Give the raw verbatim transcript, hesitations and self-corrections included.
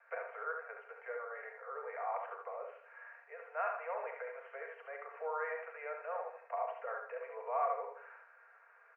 Spencer has been generating early Oscar buzz, is not the only famous face to make a foray into the unknown. Pop star Demi Lovato